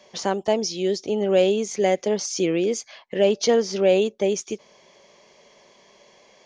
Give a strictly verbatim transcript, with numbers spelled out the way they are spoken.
sometimes used in Ray's letter series. Rachel's Ray tasted